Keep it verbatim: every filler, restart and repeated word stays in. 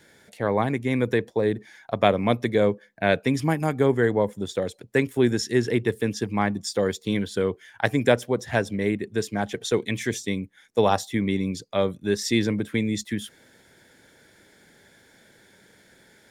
Carolina game that they played about a month ago. Uh, things might not go very well for the Stars, but thankfully this is a defensive-minded Stars team. So I think that's what has made this matchup so interesting the last two meetings of this season between these two.